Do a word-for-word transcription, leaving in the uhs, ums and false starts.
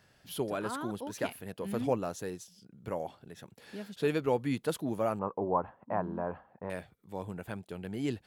Så, eller skons ah, beskaffenhet då, okay. för att mm. hålla sig bra. Liksom. Så det är väl bra att byta skor varannan år mm. eller eh, var hundrafemtionde mil.